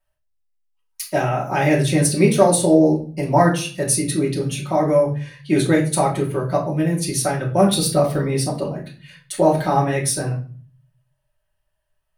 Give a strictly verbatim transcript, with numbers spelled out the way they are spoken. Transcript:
Uh, I had the chance to meet Charles Soule in March at C two E two in Chicago. He was great to talk to for a couple minutes. He signed a bunch of stuff for me, something like twelve comics and